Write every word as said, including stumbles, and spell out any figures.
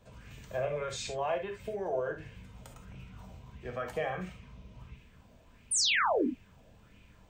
And I'm going to slide it forward if I can.